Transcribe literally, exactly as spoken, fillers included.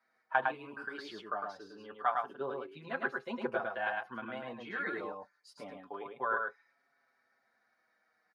How do you increase your prices and your profitability? If you never think about that from a managerial standpoint, or